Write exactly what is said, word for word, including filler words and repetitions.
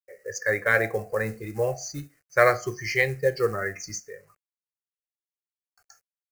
per scaricare i componenti rimossi sarà sufficiente aggiornare il sistema.